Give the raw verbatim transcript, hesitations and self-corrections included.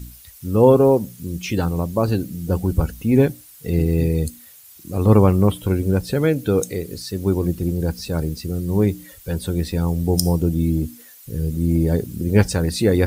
Loro ci danno la base da cui partire, e a loro va il nostro ringraziamento, e se voi volete ringraziare insieme a noi penso che sia un buon modo di, eh, di ringraziare sia gli